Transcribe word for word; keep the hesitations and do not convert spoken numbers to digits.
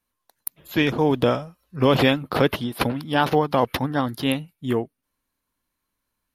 最后的螺旋壳体从压缩到膨胀间有